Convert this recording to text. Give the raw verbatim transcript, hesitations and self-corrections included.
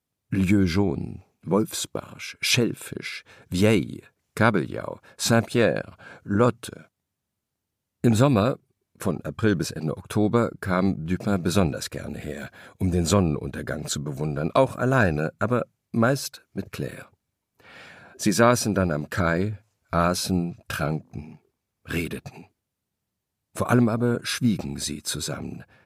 Lieu jaune, Wolfsbarsch, Schellfisch, Vieille, Kabeljau, Saint-Pierre, Lotte. Im Sommer, von April bis Ende Oktober, kam Dupin besonders gerne her, um den Sonnenuntergang zu bewundern, auch alleine, aber meist mit Claire. Sie saßen dann am Kai, aßen, tranken, redeten. Vor allem aber schwiegen sie zusammen,